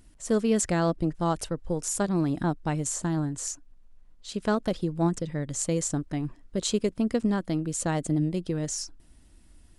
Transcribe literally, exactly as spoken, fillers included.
Sylvia's galloping thoughts were pulled suddenly up by his silence. She felt that he wanted her to say something, but she could think of nothing besides an ambiguous,